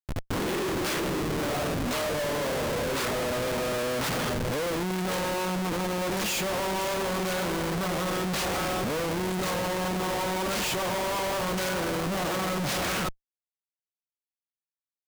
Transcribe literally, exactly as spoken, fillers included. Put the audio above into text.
شان من